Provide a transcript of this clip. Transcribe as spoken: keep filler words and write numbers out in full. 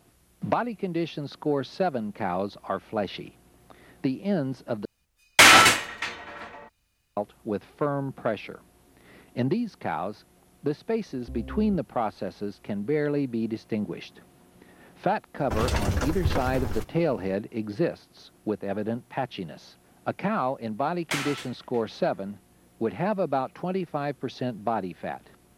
Body condition score seven cows are fleshy. The ends of the with firm pressure. In these cows, the spaces between the processes can barely be distinguished. Fat cover on either side of the tail head exists with evident patchiness. A cow in body condition score seven would have about twenty-five percent body fat.